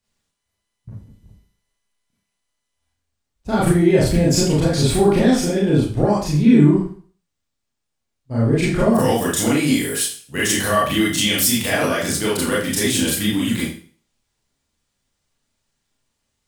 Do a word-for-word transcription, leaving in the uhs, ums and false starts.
Time for your E S P N Central Texas forecast, and it is brought to you by Richard Carr. For over twenty years, Richard Carr Buick G M C Cadillac has built a reputation as people you can